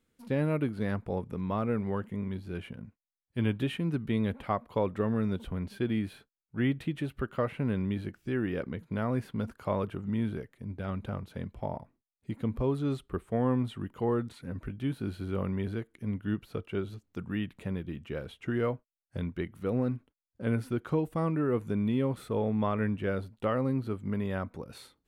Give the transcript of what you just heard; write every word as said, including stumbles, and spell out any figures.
Standout example of the modern working musician. In addition to being a top-call drummer in the Twin Cities, Reed teaches percussion and music theory at McNally Smith College of Music in downtown Saint Paul. He composes, performs, records, and produces his own music in groups such as the Reed Kennedy Jazz Trio and Big Villain, and is the co-founder of the neo-soul modern jazz Darlings of Minneapolis,